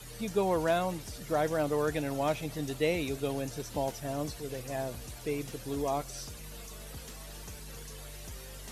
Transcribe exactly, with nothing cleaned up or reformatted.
If you go around, drive around Oregon and Washington today, you'll go into small towns where they have Babe the Blue Ox